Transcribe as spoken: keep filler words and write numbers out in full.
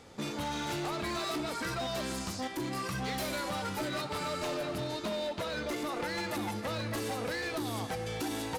Arriba los vecinos. Y que levante la mano todo el mundo. Palmas arriba, palmas arriba.